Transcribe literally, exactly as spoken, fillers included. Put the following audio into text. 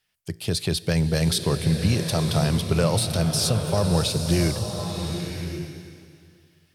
The Kiss Kiss Bang Bang score can be at sometimes, but at also times so far more subdued.